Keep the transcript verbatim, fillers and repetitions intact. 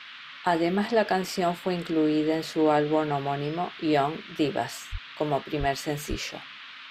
Además, la canción fue incluida en su álbum homónimo Young Divas como primer sencillo.